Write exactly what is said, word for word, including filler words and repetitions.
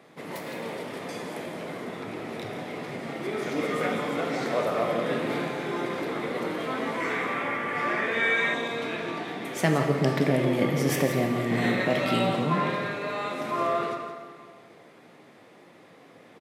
Samochód naturalnie zostawiamy na parkingu.